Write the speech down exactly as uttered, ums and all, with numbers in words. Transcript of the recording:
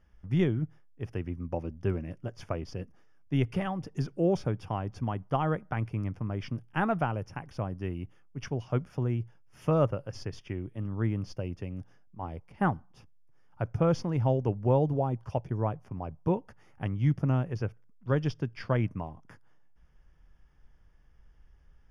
View, if they've even bothered doing it, let's face it. The account is also tied to my direct banking information and a valid tax I D, which will hopefully further assist you in reinstating my account. I personally hold the worldwide copyright for my book, and Youpreneur is a registered trademark.